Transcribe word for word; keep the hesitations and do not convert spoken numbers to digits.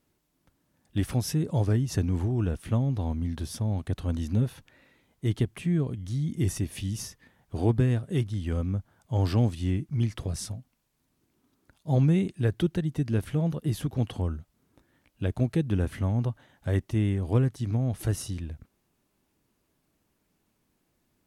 Les Français envahissent à nouveau la Flandre en mille deux cent quatre-vingt-dix-neuf et capturent Guy et ses fils, Robert et Guillaume, en janvier mille trois cents. En mai, la totalité de la Flandre est sous contrôle. La conquête de la Flandre a été relativement facile.